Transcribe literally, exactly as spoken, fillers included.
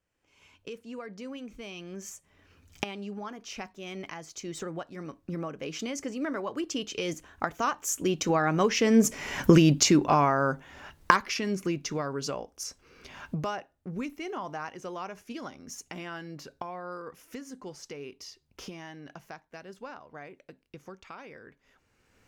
If you are doing things and you want to check in as to sort of what your your motivation is, because you remember what we teach is our thoughts lead to our emotions, lead to our actions, lead to our results. But within all that is a lot of feelings, and our physical state can affect that as well, right? If we're tired,